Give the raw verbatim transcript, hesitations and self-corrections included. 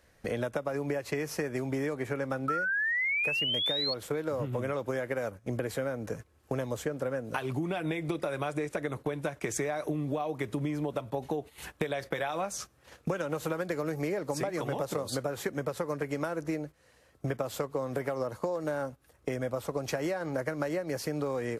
En la tapa de un V H S, de un video que yo le mandé, casi me caigo al suelo porque no lo podía creer. Impresionante. Una emoción tremenda. ¿Alguna anécdota, además de esta que nos cuentas, que sea un wow que tú mismo tampoco te la esperabas? Bueno, no solamente con Luis Miguel, con sí, varios me pasó, me pasó. Me pasó con Ricky Martin, me pasó con Ricardo Arjona, eh, me pasó con Chayanne, acá en Miami, haciendo eh,